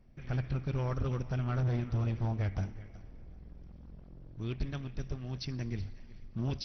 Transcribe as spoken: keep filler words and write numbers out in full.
കളക്ടർക്ക് ഒരു ഓർഡർ കൊടുത്താൽ മഴ പെയ്യും തോന്നിപ്പോകാൻ കേട്ടാൽ. വീട്ടിന്റെ മുറ്റത്ത് മൂച്ചുണ്ടെങ്കിൽ മൂച്ച